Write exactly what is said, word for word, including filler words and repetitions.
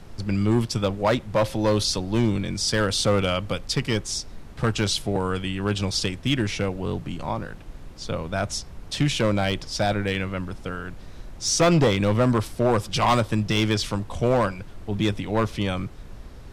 has been moved to the White Buffalo Saloon in Sarasota, but tickets purchased for the original State Theater show will be honored. So that's two-show night, Saturday, November third. Sunday, November fourth, Jonathan Davis from Korn will be at the Orpheum.